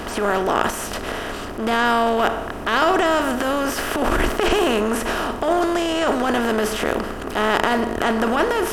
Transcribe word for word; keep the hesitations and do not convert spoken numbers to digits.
you are lost. Now, out of those four things, only one of them is true. Uh, and, and the one that's